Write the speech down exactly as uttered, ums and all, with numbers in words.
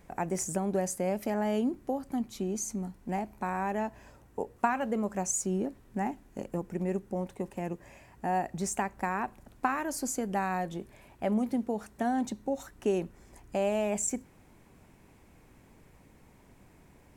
A decisão do S T F ela é importantíssima, né, para, para a democracia, né, é o primeiro ponto que eu quero uh, destacar. Para a sociedade é muito importante porque é, se